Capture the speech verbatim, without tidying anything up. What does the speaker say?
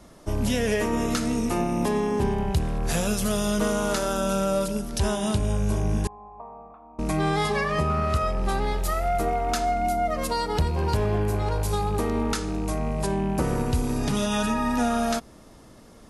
Yeah, has run out of time. Running out.